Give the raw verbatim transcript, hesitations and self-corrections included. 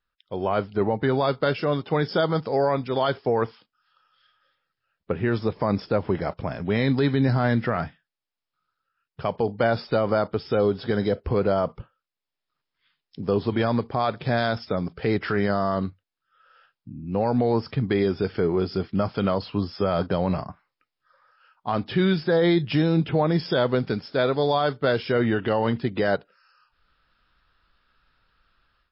A live, there won't be a live best show on the twenty-seventh or on July fourth. But here's the fun stuff we got planned. We ain't leaving you high and dry. Couple best of episodes going to get put up. Those will be on the podcast, on the Patreon. Normal as can be, as if it was, if nothing else was uh, going on. On Tuesday, June twenty-seventh, instead of a live best show, you're going to get